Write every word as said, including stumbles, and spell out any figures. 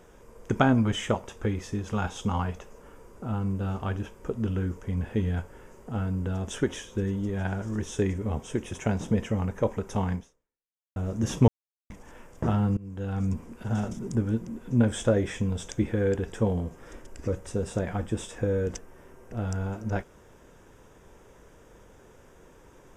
The band was shot to pieces last night, and uh, I just put the loop in here, and uh, I've switched the uh, receiver, well, switched the transmitter on a couple of times uh, this morning, and um, uh, there were no stations to be heard at all. But uh, say I just heard uh, that